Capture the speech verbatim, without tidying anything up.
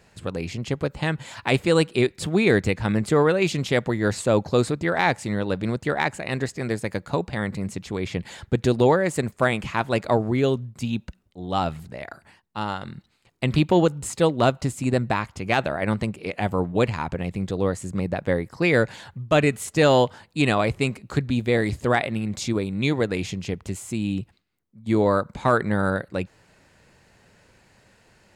relationship with him. I feel like it's weird to come into a relationship where you're so close with your ex and you're living with your ex. I understand there's like a co-parenting situation, but Dolores and Frank have like a real deep love there. Um, and people would still love to see them back together. I don't think it ever would happen. I think Dolores has made that very clear, but it's still, you know, I think could be very threatening to a new relationship to see your partner like